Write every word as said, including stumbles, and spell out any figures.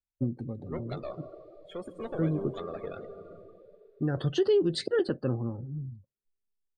うんって書いてある。ろっかんだわ。小説の方がよんかんなだけだね。な、途中で打ち切られちゃったのかな、うん